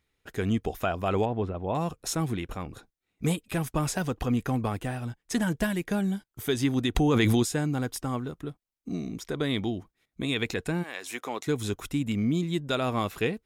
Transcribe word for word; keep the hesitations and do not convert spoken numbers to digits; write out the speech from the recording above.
reconnu pour faire valoir vos avoirs sans vous les prendre. Mais quand vous pensez à votre premier compte bancaire, tu sais, dans le temps à l'école, là, vous faisiez vos dépôts avec vos scènes dans la petite enveloppe. Là. Hum, c'était bien beau. Mais avec le temps, ce vieux compte-là vous a coûté des milliers de dollars en frais,